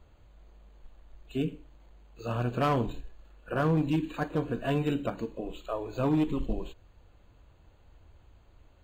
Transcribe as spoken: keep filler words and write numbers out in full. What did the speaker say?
اوكي ظهرت راوند. الراوند دي بتتحكم في الانجل بتاعت القوس او زاوية القوس.